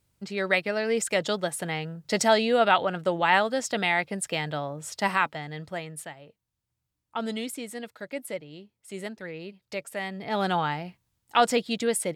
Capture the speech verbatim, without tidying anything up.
to your regularly scheduled listening to tell you about one of the wildest American scandals to happen in plain sight. On the new season of Crooked City, Season three, Dixon, Illinois, I'll take you to a city